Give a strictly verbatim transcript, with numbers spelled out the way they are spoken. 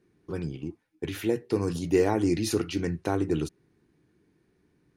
giovanili riflettono gli ideali risorgimentali dello